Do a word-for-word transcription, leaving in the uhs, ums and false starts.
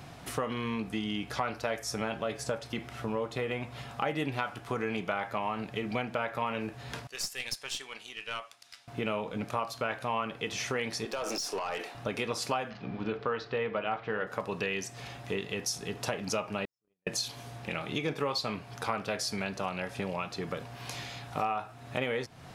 from the contact cement-like stuff to keep it from rotating. I didn't have to put any back on. It went back on, and this thing, especially when heated up, you know, and it pops back on, it shrinks. It doesn't slide. Like, it'll slide the first day, but after a couple of days, it, it's it tightens up nicely. It's, you know, you can throw some contact cement on there if you want to, but uh, anyways,